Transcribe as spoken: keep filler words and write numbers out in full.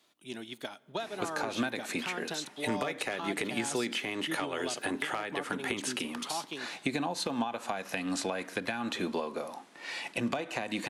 You know, you've got webinars, with cosmetic features. Blogs, in BikeCAD, you can easily change colors and try different paint schemes. You can also modify things like the DownTube logo. In BikeCAD, you can